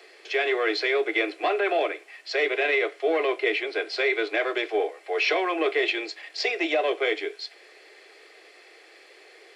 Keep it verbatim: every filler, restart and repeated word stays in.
January sale begins Monday morning. Save at any of four locations and save as never before. For showroom locations, see the yellow pages.